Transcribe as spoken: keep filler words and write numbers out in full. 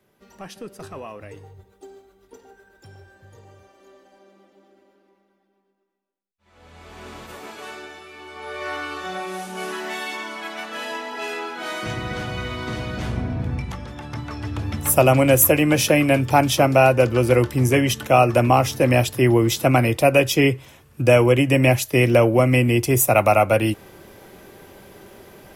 پښتو څخه واورئ. سلامونه ستړي مشئ. نن پنځشنبه د دوه زره پنځه ویشت کال د مارچ د میاشتې اووه ویشتمه نیټه ده چې د وري د میاشتې له اوومې نیټې سره برابري.